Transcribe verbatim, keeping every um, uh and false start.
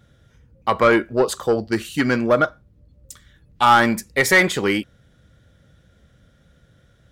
about what's called the human limit. And essentially,